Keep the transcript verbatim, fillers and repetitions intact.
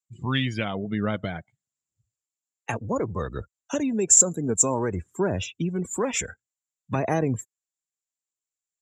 Freeze out. We'll be right back. At Whataburger, how do you make something that's already fresh even fresher? By adding